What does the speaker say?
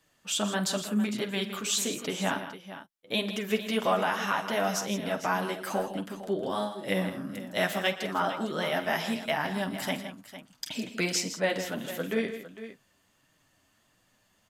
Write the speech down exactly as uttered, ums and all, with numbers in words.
Så man som familie vil ikke kunne se det her. En af de vigtige roller, jeg har, det er også egentlig at bare lægge kortene på bordet. Øhm, jeg får rigtig meget ud af at være helt ærlig omkring helt basic, hvad er det for et forløb.